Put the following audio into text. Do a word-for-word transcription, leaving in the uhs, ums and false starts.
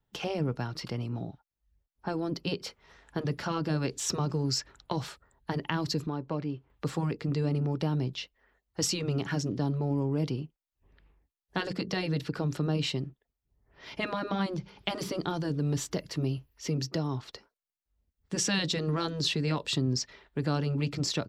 care about it anymore. I want it and the cargo it smuggles off and out of my body before it can do any more damage, assuming it hasn't done more already. I look at David for confirmation. In my mind, anything other than mastectomy seems daft. The surgeon runs through the options regarding reconstructing